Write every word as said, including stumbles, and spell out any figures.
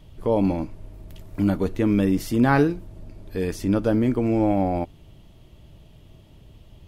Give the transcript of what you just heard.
como una cuestión medicinal, eh, sino también como